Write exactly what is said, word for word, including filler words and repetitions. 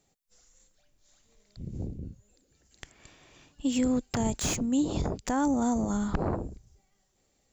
ю тач ми талала